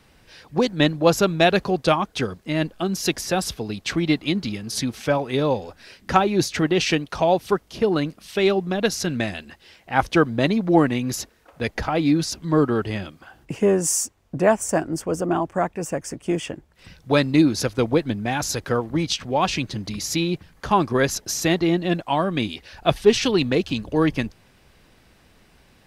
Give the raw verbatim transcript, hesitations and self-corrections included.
Whitman was a medical doctor and unsuccessfully treated Indians who fell ill. Cayuse tradition called for killing failed medicine men. After many warnings, the Cayuse murdered him. His death sentence was a malpractice execution. When news of the Whitman massacre reached Washington, D C, Congress sent in an army, officially making Oregon